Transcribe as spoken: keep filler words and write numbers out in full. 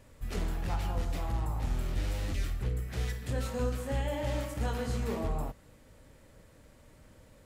Not how far. Dress code says come as you are.